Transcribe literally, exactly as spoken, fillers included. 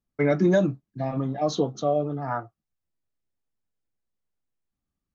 Mình là tư nhân là mình outsource cho ngân hàng.